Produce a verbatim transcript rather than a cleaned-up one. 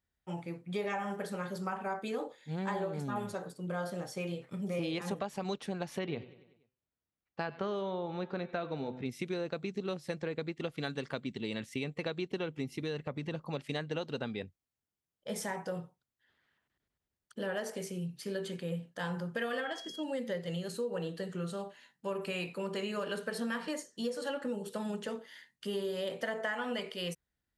como que llegaran personajes más rápido a lo que estábamos Mm, acostumbrados en la serie sí, de eso anime. pasa mucho en la serie. Está todo muy conectado como principio de capítulo, centro de capítulo, final del capítulo. Y en el siguiente capítulo, el principio del capítulo es como el final del otro también. Exacto. La verdad es que sí, sí lo chequé tanto. Pero la verdad es que estuvo muy entretenido, estuvo bonito incluso, porque como te digo, los personajes, y eso es algo que me gustó mucho, que trataron de que